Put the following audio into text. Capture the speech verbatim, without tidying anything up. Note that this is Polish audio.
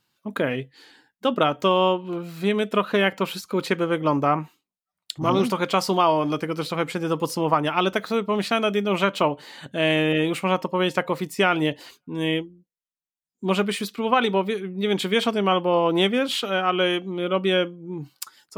Okej. Dobra, to wiemy trochę, jak to wszystko u ciebie wygląda. Mamy mhm. już trochę czasu mało, dlatego też trochę przejdę do podsumowania, ale tak sobie pomyślałem nad jedną rzeczą. E, już można to powiedzieć tak oficjalnie. E, może byśmy spróbowali, bo wie, nie wiem, czy wiesz o tym albo nie wiesz, ale robię...